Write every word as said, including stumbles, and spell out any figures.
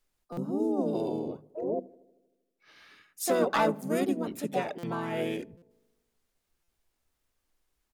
Ooh. So I really want to get my